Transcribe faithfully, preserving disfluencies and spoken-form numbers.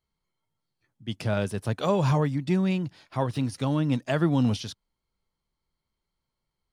because it's like, oh, how are you doing? How are things going? And everyone was just